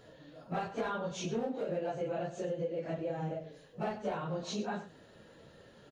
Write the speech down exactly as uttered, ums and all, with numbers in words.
Battiamoci dunque per la separazione delle carriere, battiamoci a